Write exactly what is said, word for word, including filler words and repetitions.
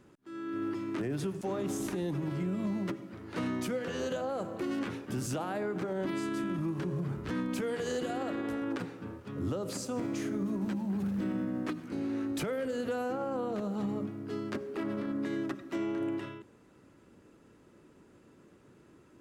There's a voice in you, turn it up, desire burns too, turn it up, love so true, turn it up.